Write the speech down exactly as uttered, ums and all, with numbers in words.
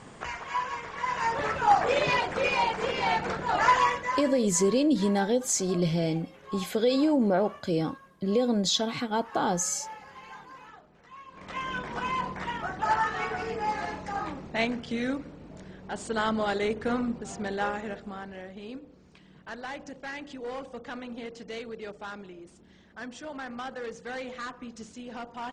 Iḍ yezrin gneɣ iḍes yelhan, yeffeɣ-iyi umɛuqqi, lliɣ necraḥeɣ aṭas. Thank you. Assalamu alaikum. Bismillahir Rahmanir Rahim. I'd like to thank you all for coming here today with your families. I'm sure my mother is very happy to see her partner